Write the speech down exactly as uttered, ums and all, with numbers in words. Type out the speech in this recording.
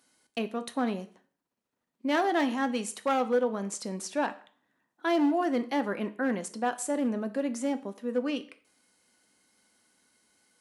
April twentieth. Now that I have these twelve little ones to instruct, I am more than ever in earnest about setting them a good example through the week.